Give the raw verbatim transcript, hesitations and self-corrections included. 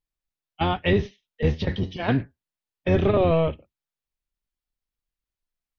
Ah, es, es Jackie Chan. Error.